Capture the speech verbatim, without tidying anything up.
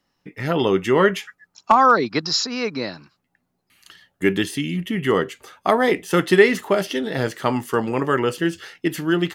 Hello, George. Ari, good to see you again. Good to see you too, George. All right, so today's question has come from one of our listeners. It's really